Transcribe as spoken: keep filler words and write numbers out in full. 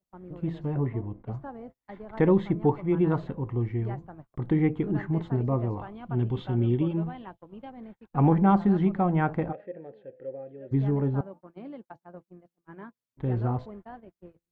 chutí svého života, kterou si po chvíli zase odložil, protože tě už moc nebavila, nebo se mýlím? A možná si říkal nějaké afirmace, prováděl vizualizace té zásady